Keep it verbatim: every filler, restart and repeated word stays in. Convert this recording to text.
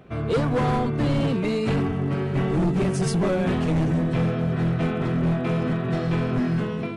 It won't be me who gets us working.